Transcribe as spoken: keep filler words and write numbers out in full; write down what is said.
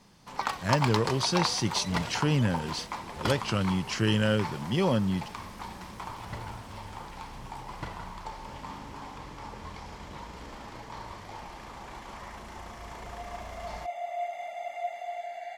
And there are also six neutrinos. Electron neutrino, the muon neutrino.